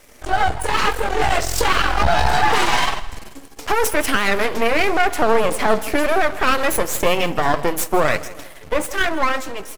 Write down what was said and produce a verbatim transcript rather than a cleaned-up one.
Post-retirement, Marion Bartoli has held true to her promise of staying involved in sports. This time launching